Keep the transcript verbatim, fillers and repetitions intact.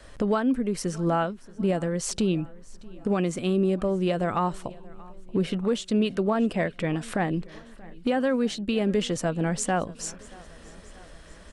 The one produces love, the other esteem. The one is amiable, the other awful. We should wish to meet the one character in a friend, the other we should be ambitious of in ourselves.